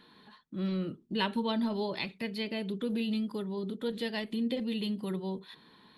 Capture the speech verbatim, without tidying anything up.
উম, লাভবান হব, একটার জায়গায় দুটো বিল্ডিং করব, দুটোর জায়গায় তিনটে বিল্ডিং করব।